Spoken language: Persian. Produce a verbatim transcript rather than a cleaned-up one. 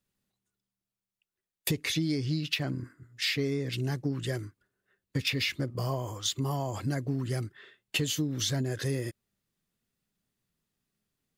فکری هیچم شعر نگویم، به چشم باز ماه نگویم که زو زنقه